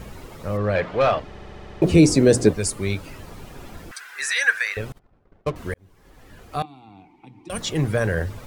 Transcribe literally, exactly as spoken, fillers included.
Alright, well, in case you missed it this week, is innovative book written. Um, a Dutch inventor